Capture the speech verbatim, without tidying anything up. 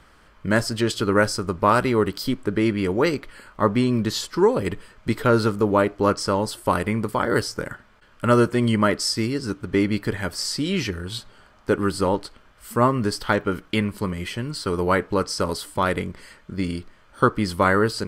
Messages to the rest of the body or to keep the baby awake are being destroyed because of the white blood cells fighting the virus there. Another thing you might see is that the baby could have seizures that result from this type of inflammation, so the white blood cells fighting the herpes virus and